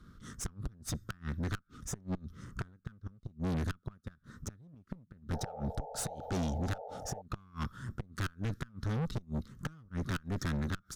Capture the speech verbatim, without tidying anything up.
สองพันสิบแปดนะครับซึ่งการเลือกตั้งท้องถิ่นนี่นะครับก็จะจะได้มีขึ้นเป็นประจำทุกสี่ปีนะครับซึ่งก็เป็นการเลือกตั้งท้องถิ่นเก้ารายการด้วยกันนะครับ